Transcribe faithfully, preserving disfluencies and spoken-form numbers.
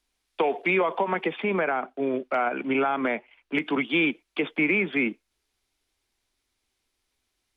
το οποίο ακόμα και σήμερα που α, μιλάμε λειτουργεί και στηρίζει